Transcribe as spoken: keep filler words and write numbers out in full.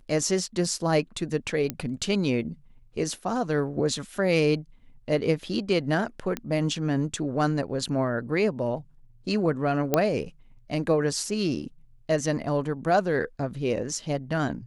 As his dislike to the trade continued, his father was afraid that if he did not put Benjamin to one that was more agreeable, he would run away and go to sea, as an elder brother of his had done.